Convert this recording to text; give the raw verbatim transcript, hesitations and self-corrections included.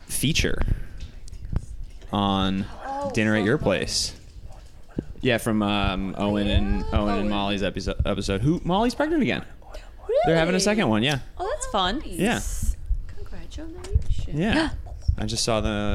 feature on oh, Dinner at Your Place. Yeah, from um, Owen and Owen and Molly's episode. Episode. Who Molly's pregnant again? Really? They're having a second one. Yeah. Oh, that's fun. Yeah. Congratulations. Yeah. I just saw the